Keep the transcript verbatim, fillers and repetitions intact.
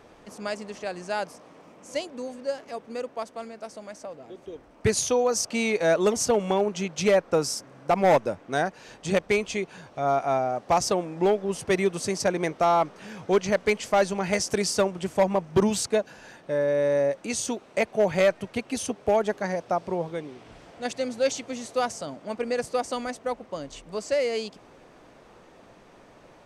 mais industrializados, sem dúvida, é o primeiro passo para a alimentação mais saudável. Pessoas que é, lançam mão de dietas da moda, né? De repente uh, uh, passam longos períodos sem se alimentar, ou de repente faz uma restrição de forma brusca. É, isso é correto? O que, que isso pode acarretar para o organismo? Nós temos dois tipos de situação. Uma primeira situação mais preocupante. Você aí que